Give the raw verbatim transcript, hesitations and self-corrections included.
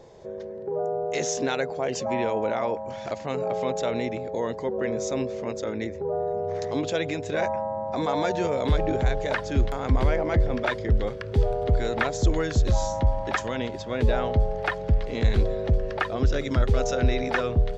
It's not a quality video without a front a frontal nitty or incorporating some frontal nitty. I'm gonna try to get into that. I might, I might do a, I might do half cap too. Um, I might I might come back here, bro, because my storage is it's running it's running down, and I'm gonna try to get my frontal nitty though.